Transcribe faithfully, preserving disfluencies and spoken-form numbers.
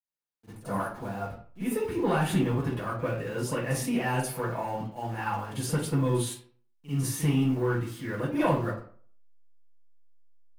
The dark web. Do you think people actually know what the dark web is? Like, I see ads for it all, all now, and it's just such the most insane word to hear. Like, we all grew up.